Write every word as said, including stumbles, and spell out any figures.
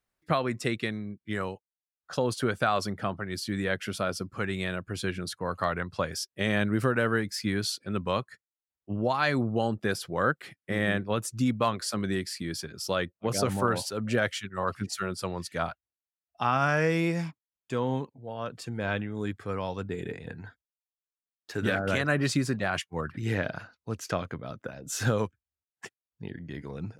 probably taken, you know, close to a thousand companies through the exercise of putting in a precision scorecard in place. And we've heard every excuse in the book. Why won't this work? And mm-hmm. let's debunk some of the excuses. Like, what's the first objection or concern someone's got? I don't want to manually put all the data in. To yeah, that, can I, I just use a dashboard? Yeah, let's talk about that. So you're giggling.